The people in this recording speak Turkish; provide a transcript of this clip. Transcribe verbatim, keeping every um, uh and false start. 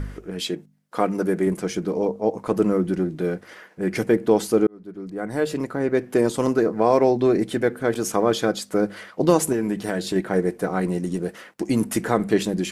şey karnında bebeğin taşıdı. O, o kadın öldürüldü. E, köpek dostları öldürüldü. Yani her şeyini kaybetti. En sonunda var olduğu ekibe karşı savaş açtı. O da aslında elindeki her şeyi kaybetti aynı eli gibi. Bu intikam peşine düştü.